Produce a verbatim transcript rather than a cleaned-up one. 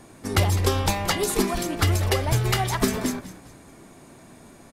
ليسوا موحدون ولكن الأقدم.